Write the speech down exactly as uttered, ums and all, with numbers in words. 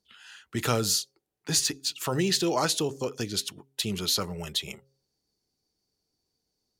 because this for me still I still th- think this team's a seven win team.